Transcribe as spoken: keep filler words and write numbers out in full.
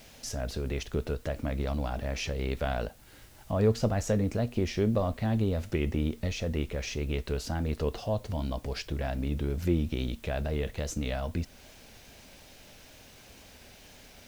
szerződést kötöttek meg január elsejével. A jogszabály szerint legkésőbb a ká gé ef bé díj esedékességétől számított hatvan napos türelmi idő végéig kell beérkeznie a